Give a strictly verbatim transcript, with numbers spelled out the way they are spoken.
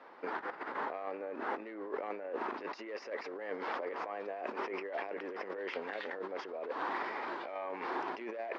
on the new on the, the G S X rim, if I can find that and figure out how to do the conversion. I haven't heard much about it. Um, do that,